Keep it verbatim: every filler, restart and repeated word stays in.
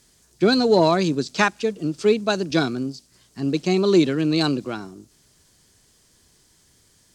During the war, he was captured and freed by the Germans and became a leader in the underground.